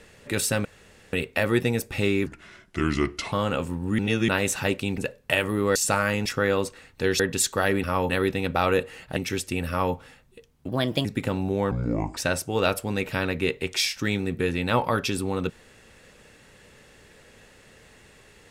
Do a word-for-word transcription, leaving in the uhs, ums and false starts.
Yosemite, everything is paved. There's a ton of really nice hiking everywhere, sign trails. They're describing how everything about it, interesting how when things become more and more accessible, that's when they kind of get extremely busy. Now Arches is one of the